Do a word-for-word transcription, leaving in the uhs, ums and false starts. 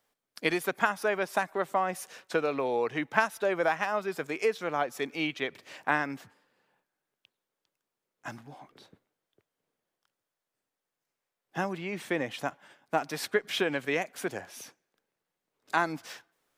It is the Passover sacrifice to the Lord, who passed over the houses of the Israelites in Egypt, and, and what? How would you finish that, that description of the Exodus? And